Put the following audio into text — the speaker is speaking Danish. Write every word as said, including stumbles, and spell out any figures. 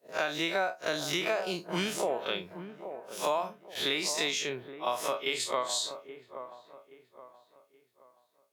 Der ligger, der ligger en udfordring for PlayStation og for Xbox.